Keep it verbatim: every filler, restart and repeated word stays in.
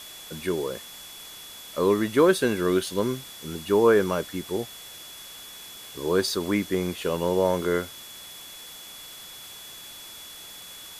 a joy. I will rejoice in Jerusalem, in the joy of my people. The voice of weeping shall no longer